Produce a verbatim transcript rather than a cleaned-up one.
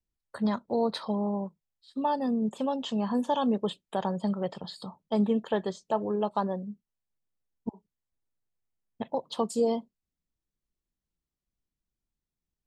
그냥 '어 저 수많은 팀원 중에 한 사람이고 싶다.'라는 생각이 들었어. 엔딩 크레딧이 딱 올라가는 어 그냥 '어 저기에'